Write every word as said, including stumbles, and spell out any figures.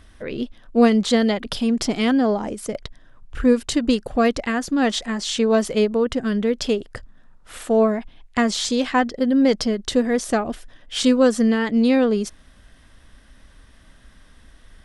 when Janet came to analyze it, proved to be quite as much as she was able to undertake. For, as she had admitted to herself, she was not nearly